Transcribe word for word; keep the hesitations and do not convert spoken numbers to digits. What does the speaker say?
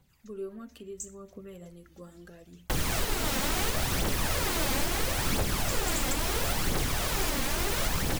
Buli omu akkirizibwa okubeera n'eggwanga lye.